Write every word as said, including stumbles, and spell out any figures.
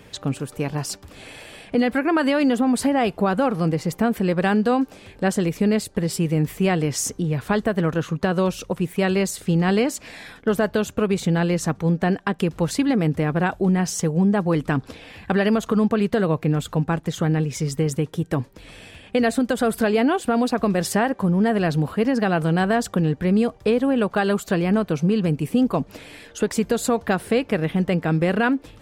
con sus tierras. En el programa de hoy nos vamos a ir a Ecuador, donde se están celebrando las elecciones presidenciales y, a falta de los resultados oficiales finales, los datos provisionales apuntan a que posiblemente habrá una segunda vuelta. Hablaremos con un politólogo que nos comparte su análisis desde Quito. En asuntos australianos vamos a conversar con una de las mujeres galardonadas con el premio Héroe Local Australiano dos mil veinticinco. Su exitoso café, que regenta en Canberra,